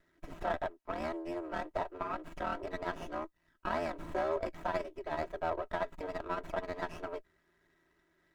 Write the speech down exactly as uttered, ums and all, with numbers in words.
start a brand new month at Monstrong International. I am so excited, you guys, about what God's doing at Monstrong International. We